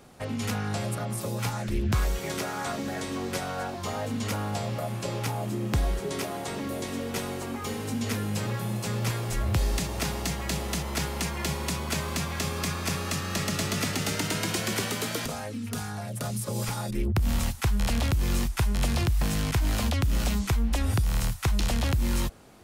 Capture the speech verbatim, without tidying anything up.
I'm so happy, I can't remember right now. I'm so happy, I can't remember. I'm so happy.